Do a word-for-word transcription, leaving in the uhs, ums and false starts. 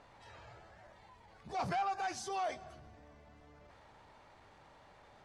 Novela das oito.